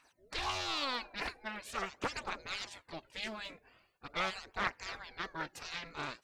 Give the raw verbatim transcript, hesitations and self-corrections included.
Yeah, that was uh, kind of a magical feeling. Uh, in fact, I remember a time uh,